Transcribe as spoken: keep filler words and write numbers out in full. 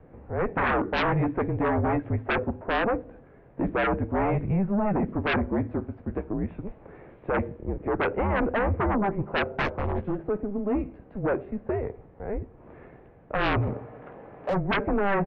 Right? They're already a secondary waste recycled product. They biodegrade easily. They provide a great surface for decoration, which I you know, care about. And I'm from a working class background originally, so I can relate to what she's saying, right? Um, I recognize